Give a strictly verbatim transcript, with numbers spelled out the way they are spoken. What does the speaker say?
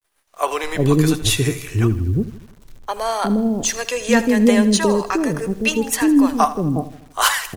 아버님이 밖에서 제 얘기를요? 아마 중학교 이 학년 때였죠? 아까 그 삥 사건. 아, 아